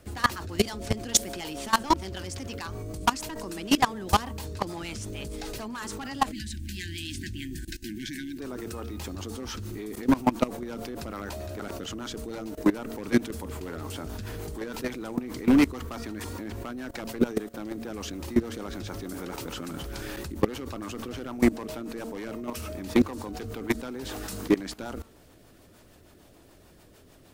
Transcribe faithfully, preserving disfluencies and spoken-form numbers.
Acudir a un centro especializado, centro de estética, basta con venir a un lugar como este. Tomás, ¿cuál es la filosofía de esta tienda? Básicamente la que tú has dicho. Nosotros eh, hemos montado Cuídate para la, que las personas se puedan cuidar por dentro y por fuera. O sea, Cuídate es la única, el único espacio en, en España que apela directamente a los sentidos y a las sensaciones de las personas. Y por eso para nosotros era muy importante apoyarnos en cinco conceptos vitales: bienestar,